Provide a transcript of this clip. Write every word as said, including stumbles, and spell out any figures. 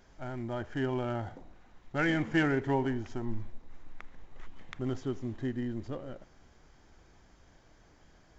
and I feel uh, very inferior to all these um, ministers and T Ds and so. Uh,